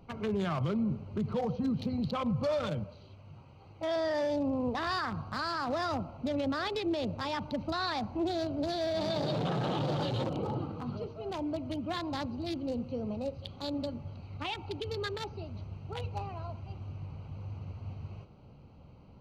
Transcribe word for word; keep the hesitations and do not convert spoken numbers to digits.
In the oven because you've seen some burns. Uh, ah, ah, well, you reminded me. I have to fly. I've just remembered my granddad's leaving in two minutes, and uh, I have to give him a message. Wait there, Alfie.